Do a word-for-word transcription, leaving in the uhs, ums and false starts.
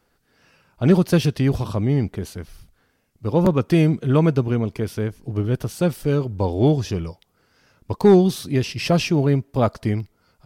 אני רוצה שתהיו חכמים עם כסף. ברוב הבתים לא מדברים על כסף, ובבית הספר ברור שלא. בקורס יש שישה שיעורים פרקטיים,